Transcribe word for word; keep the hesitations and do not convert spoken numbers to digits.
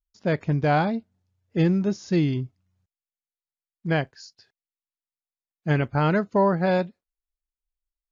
that can die in the sea. Next, and upon her forehead